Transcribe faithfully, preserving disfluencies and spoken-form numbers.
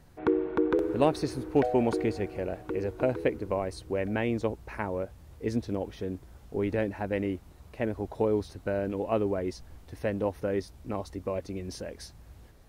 The Life Systems Portable Mosquito Killer is a perfect device where mains power isn't an option, or you don't have any chemical coils to burn or other ways to fend off those nasty biting insects.